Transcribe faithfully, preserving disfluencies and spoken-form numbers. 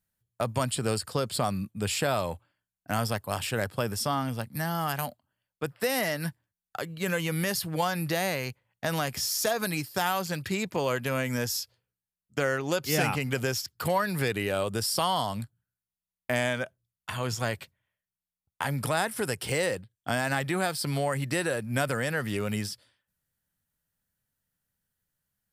a bunch of those clips on the show. And I was like, well, should I play the song? I was like, no, I don't. But then, uh, you know, you miss one day and like seventy thousand people are doing this. They're lip syncing yeah. to this Korn video, this song. And I was like, I'm glad for the kid. And I do have some more. He did another interview and he's